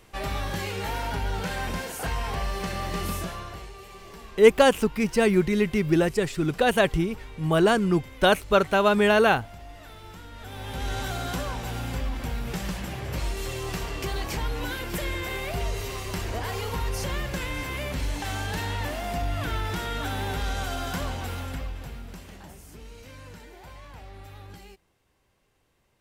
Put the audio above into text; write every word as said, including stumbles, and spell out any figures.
एका चुकीच्या युटिलिटी बिलाच्या शुल्कासाठी मला नुकताच परतावा मिळाला.